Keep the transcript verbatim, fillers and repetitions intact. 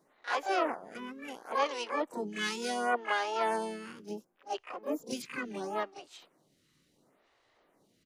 I said, and then we go to Maya, Maya, we, we, this beach called Maya Beach.